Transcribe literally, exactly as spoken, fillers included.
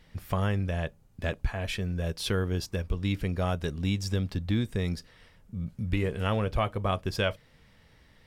find that that passion, that service, that belief in God that leads them to do things, be it, and I want to talk about this after.